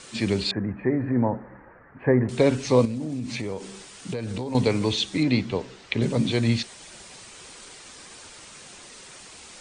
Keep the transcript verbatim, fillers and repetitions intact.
del sedicesimo c'è il terzo annunzio del dono dello Spirito che l'Evangelista